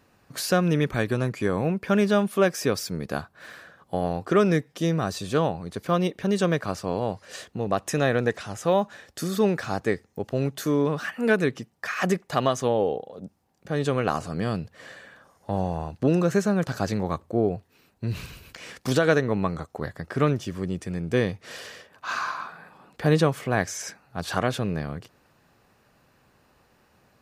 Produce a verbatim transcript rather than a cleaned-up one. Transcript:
육삼님이 발견한 귀여움 편의점 플렉스였습니다. 어, 그런 느낌 아시죠? 이제 편의, 편의점에 가서, 뭐, 마트나 이런 데 가서 두 손 가득, 뭐, 봉투 한가득 이렇게 가득 담아서 편의점을 나서면, 어, 뭔가 세상을 다 가진 것 같고, 음, 부자가 된 것만 같고, 약간 그런 기분이 드는데, 아, 편의점 플렉스. 아주 잘하셨네요.